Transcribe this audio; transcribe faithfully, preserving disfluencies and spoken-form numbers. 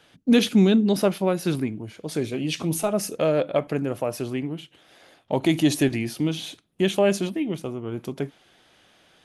Neste momento não sabes falar essas línguas. Ou seja, ias começar a, se- a- a aprender a falar essas línguas. Ok que ias ter isso, mas ias falar essas línguas, estás a ver? Então tem